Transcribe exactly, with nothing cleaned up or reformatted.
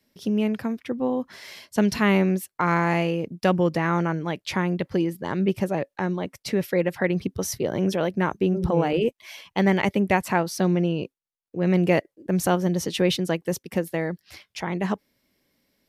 making me uncomfortable. Sometimes I double down on like trying to please them because I, I'm like too afraid of hurting people's feelings or like not being mm-hmm. polite. And then I think that's how so many women get themselves into situations like this because they're trying to help